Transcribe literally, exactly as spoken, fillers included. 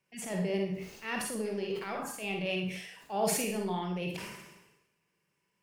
have been absolutely outstanding all season long. They've